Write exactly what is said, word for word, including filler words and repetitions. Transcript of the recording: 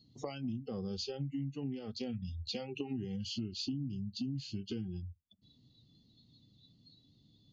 番领导的湘军重要将领江忠源是兴宁金石镇人。